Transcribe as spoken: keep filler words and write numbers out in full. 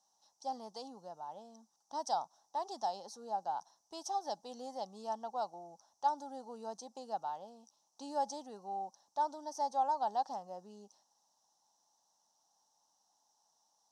ပြန်လည်သိမ်းယူခဲ့ပါတယ်။ဒါကြောင့်တိုင်းဒေသကြီးအစိုးရကပေ၆၀ပေ၄၀မြေယာနှစ်ကွက်ကိုတောင်သူတွေကိုရော်ကြေးပေးခဲ့ပါတယ်။ဒီရော်ကြေးတွေကိုတောင်သူ၂၀ကျော်လောက်ကလက်ခံခဲ့ပြီး